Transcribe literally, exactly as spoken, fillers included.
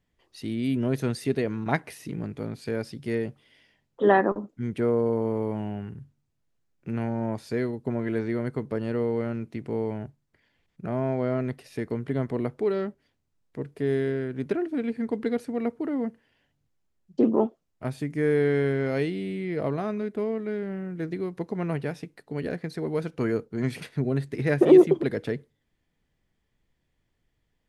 Sí, no, y son siete máximo, entonces, así que Claro. yo no sé, como que les digo a mis compañeros, weón, tipo, no, weón, es que se complican por las puras, porque literal se eligen complicarse por las puras, weón. Tipo, Así que ahí hablando y todo, le- les digo, poco menos ya, así que como ya déjense, weón, voy a hacer todo yo. Bueno, esta idea así de simple, ¿cachai?